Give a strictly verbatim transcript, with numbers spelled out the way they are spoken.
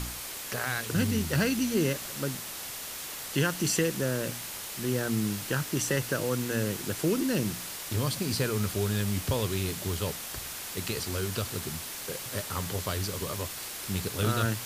Daar. Hej hej die men de har de sat the um de have to set it on the, the phone then. You must need to set it on the phone, and then when you pull away it goes up, it gets louder, like it, it amplifies it or whatever to make it louder. Aye.